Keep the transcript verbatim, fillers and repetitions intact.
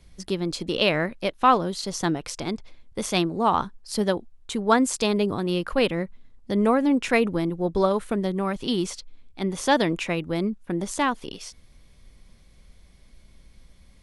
is given to the heir, it follows, to some extent, the same law, so that to one standing on the equator, the northern trade wind will blow from the northeast and the southern trade wind from the southeast.